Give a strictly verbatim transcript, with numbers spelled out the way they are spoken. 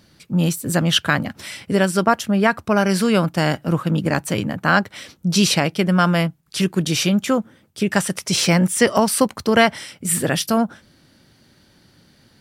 miejsc zamieszkania. I teraz zobaczmy, jak polaryzują te ruchy migracyjne, tak? Dzisiaj, kiedy mamy kilkudziesięciu, kilkaset tysięcy osób, które zresztą